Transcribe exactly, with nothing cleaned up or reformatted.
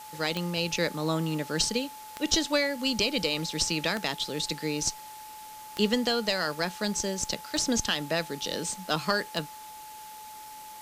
writing major at Malone University, which is where we Data Dames received our bachelor's degrees. Even though there are references to Christmas-time beverages, the heart of